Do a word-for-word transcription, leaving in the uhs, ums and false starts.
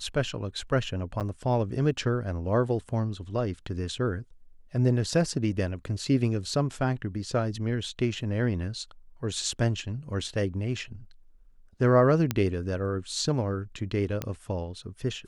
special expression upon the fall of immature and larval forms of life to this earth, and the necessity then of conceiving of some factor besides mere stationariness, or suspension, or stagnation. There are other data that are similar to data of falls of fishes.